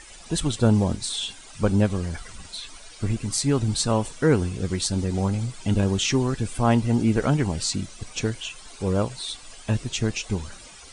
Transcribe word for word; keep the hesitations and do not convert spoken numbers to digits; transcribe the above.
This was done once, but never afterwards, for he concealed himself early every Sunday morning, and I was sure to find him either under my seat at church, or else at the church door.